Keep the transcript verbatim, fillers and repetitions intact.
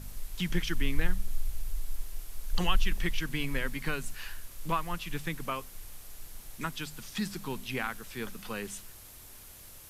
Do you picture being there? I want you to picture being there because, well, I want you to think about not just the physical geography of the place,